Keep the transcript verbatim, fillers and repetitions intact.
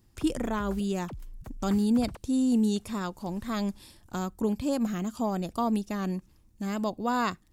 พิราเวียตอนนี้เนี่ยที่มีข่าวของทางกรุงเทพมหานครเนี่ยก็มีการนะบอกว่า